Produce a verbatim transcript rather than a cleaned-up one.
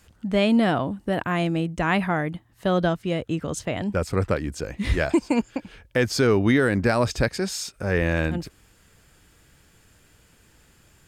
They know that I am a diehard Philadelphia Eagles fan. That's what I thought you'd say. Yes. And so we are in Dallas, Texas, and